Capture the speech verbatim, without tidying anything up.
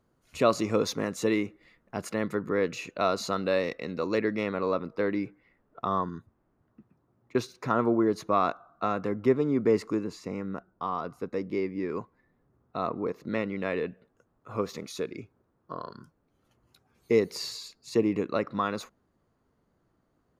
Chelsea hosts Man City at Stamford Bridge uh, Sunday in the later game at eleven thirty. Um, just kind of a weird spot. Uh, they're giving you basically the same odds that they gave you uh, with Man United hosting City. Um, it's City to like minus